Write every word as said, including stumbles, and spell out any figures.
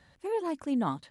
Very likely not.